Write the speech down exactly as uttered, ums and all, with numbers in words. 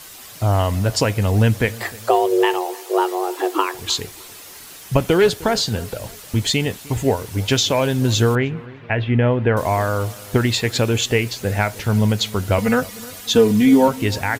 Um, that's like an Olympic gold medal level of hypocrisy. But there is precedent, though. We've seen it before. We just saw it in Missouri. As you know, there are thirty-six other states that have term limits for governor. So New York is actually